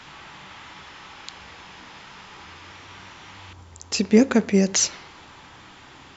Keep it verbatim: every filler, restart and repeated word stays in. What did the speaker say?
тебе капец